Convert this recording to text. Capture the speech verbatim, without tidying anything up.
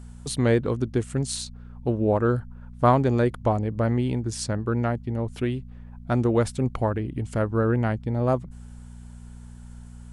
was made of the difference of water found in Lake Bonney by me in December nineteen oh three and the Western Party in February nineteen eleven.